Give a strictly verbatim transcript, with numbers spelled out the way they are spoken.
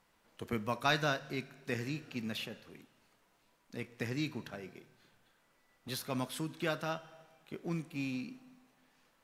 तो फिर बाकायदा एक तहरीक की नशत हुई, एक तहरीक उठाई गई जिसका मकसूद क्या था कि उनकी